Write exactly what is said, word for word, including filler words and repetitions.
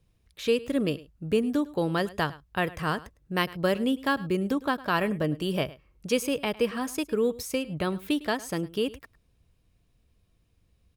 क्षेत्र में बिंदु कोमलता अर्थात मैकबर्नी का बिंदु का कारण बनती है, जिसे ऐतिहासिक रूप से डंफी का संकेत